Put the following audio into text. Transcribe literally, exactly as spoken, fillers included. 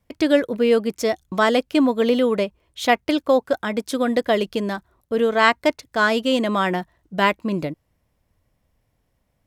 റാക്കറ്റുകൾ ഉപയോഗിച്ച് വലയ്ക്ക് മുകളിലൂടെ shuttle cock അടിച്ചുകൊണ്ട് കളിക്കുന്ന ഒരു റാക്കറ്റ് കായിക ഇനമാണ് ബാഡ്മിന്റൺ.